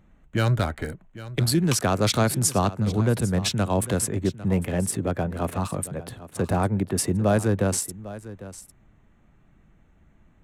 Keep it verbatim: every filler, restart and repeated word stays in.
Björn Dake. Im Süden des Gazastreifens warten hunderte Menschen darauf, dass Ägypten den Grenzübergang Rafah öffnet. Seit Tagen gibt es Hinweise, dass